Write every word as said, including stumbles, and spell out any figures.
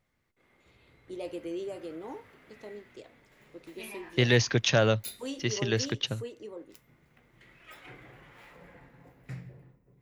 Y la que te diga que no, está mintiendo. Porque yo soy sí, lo he escuchado. Fui sí, sí, volví, lo he escuchado. Fui y volví.